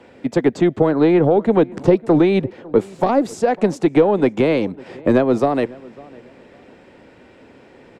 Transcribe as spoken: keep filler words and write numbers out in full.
He took a two-point lead. Holcomb would take the lead with five seconds to go in the game, and that was on a